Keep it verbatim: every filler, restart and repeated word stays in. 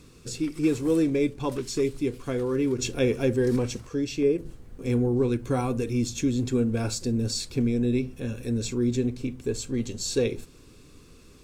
He, he has really made public safety a priority, which I, I very much appreciate, and we're really proud that he's choosing to invest in this community, uh, in this region, to keep this region safe.